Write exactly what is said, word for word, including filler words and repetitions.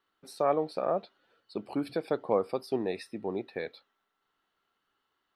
Zahlungsart, so prüft der Verkäufer zunächst die Bonität.